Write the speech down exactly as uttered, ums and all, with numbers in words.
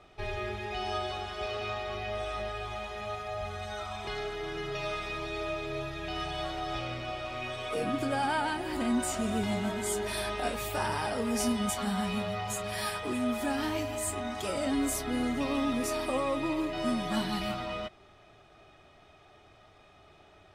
In blood and tears, a thousand times we rise against, we'll always hold the line.